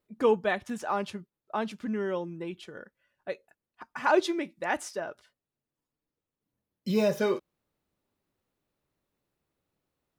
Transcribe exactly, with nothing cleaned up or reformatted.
go back to this entre- entrepreneurial nature. Like, h- how'd you make that step? Yeah, so